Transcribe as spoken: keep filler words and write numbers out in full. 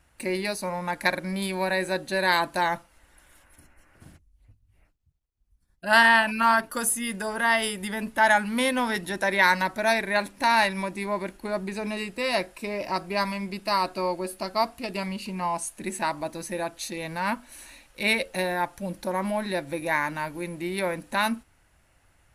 Che io sono una carnivora esagerata. Eh, no, è così, dovrei diventare almeno vegetariana, però in realtà il motivo per cui ho bisogno di te è che abbiamo invitato questa coppia di amici nostri sabato sera a cena e eh, appunto la moglie è vegana, quindi io intanto